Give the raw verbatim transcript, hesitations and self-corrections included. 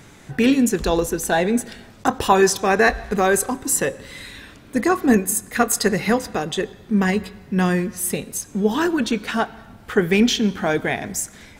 billions of dollars of savings, opposed by that, those opposite. The government's cuts to the health budget make no sense. Why would you cut prevention programs